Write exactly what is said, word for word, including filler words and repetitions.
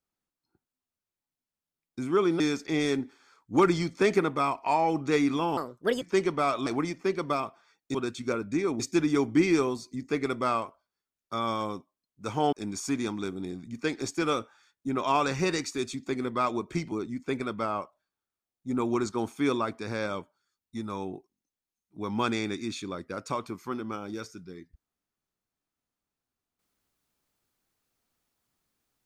It's really is in what are you thinking about all day long? What do you think about? Like, what do you think about that you got to deal with? Instead of your bills, you thinking about uh, the home in the city I'm living in. You think instead of, you know, all the headaches that you're thinking about with people, you thinking about, you know, what it's going to feel like to have, you know, where money ain't an issue like that. I talked to a friend of mine yesterday.